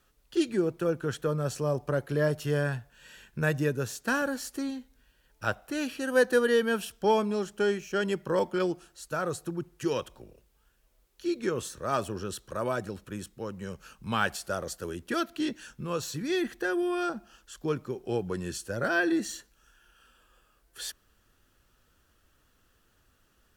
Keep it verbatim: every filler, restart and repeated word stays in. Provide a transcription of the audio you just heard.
Кигио только что наслал проклятие на деда старосты, а Тейхер в это время вспомнил, что еще не проклял старостову тетку. Кигио сразу же спровадил в преисподнюю мать старостовой тетки, но сверх того, сколько оба не старались,